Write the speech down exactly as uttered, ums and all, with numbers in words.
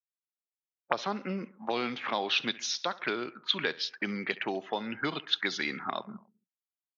Passanten wollen Frau Schmidts Dackel zuletzt im Ghetto von Hürth gesehen haben.